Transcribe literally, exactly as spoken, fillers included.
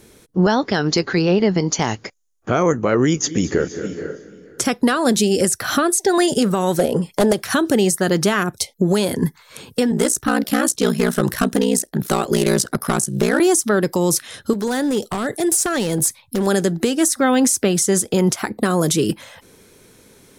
Welcome to Creative in Tech. Powered by ReadSpeaker. Technology is constantly evolving, and the companies that adapt win. In this podcast, you'll hear from companies and thought leaders across various verticals who blend the art and science in one of the biggest growing spaces in technology.